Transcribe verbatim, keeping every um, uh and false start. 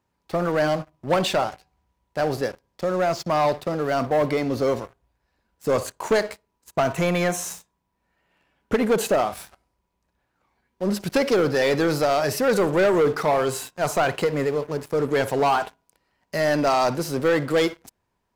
Turned around, one shot. That was it. Turned around, smiled, turned around, ball game was over. So it's quick, spontaneous, pretty good stuff. On this particular day, there's a, a series of railroad cars outside of Cape May that we like to photograph a lot. And uh, this is a very great